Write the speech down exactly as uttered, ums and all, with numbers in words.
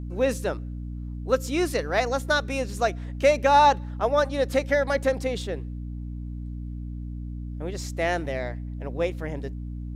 wisdom. Let's use it, right? Let's not be just like, okay, God, I want you to take care of my temptation. And we just stand there and wait for him to